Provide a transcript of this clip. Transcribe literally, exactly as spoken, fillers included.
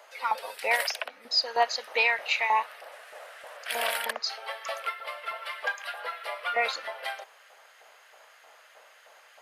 Compo Bear theme. So that's a bear track. And there's a